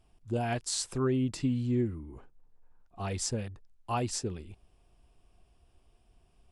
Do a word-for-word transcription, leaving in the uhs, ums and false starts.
That's three to you, I said icily.